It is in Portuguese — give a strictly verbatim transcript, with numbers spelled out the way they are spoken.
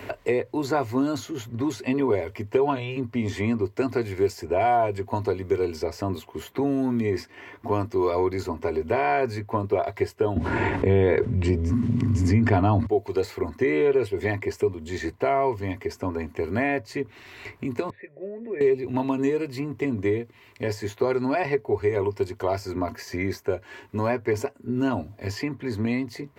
é os avanços dos Anywhere, que estão aí impingindo tanto a diversidade, quanto a liberalização dos costumes, quanto a horizontalidade, quanto a questão é, de desencanar um pouco das fronteiras, vem a questão do digital, vem a questão da internet. Então, segundo ele, uma maneira de entender essa história não é recorrer à luta de classes marxista, não é pensar, não, é simplesmente